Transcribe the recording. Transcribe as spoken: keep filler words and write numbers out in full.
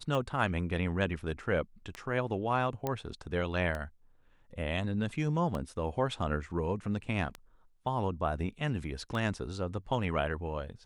no timing getting ready for the trip to trail the wild horses to their lair, and in a few moments the horse hunters rode from the camp, followed by the envious glances of the Pony Rider boys.